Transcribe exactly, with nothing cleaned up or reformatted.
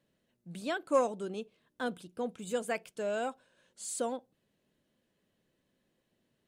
bien coordonnée, impliquant plusieurs acteurs, sans